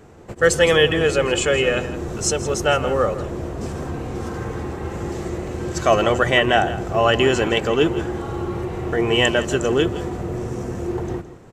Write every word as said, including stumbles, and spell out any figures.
First thing I'm going to do is I'm going to show you the simplest knot in the world. It's called an overhand knot. All I do is I make a loop, bring the end up to the loop,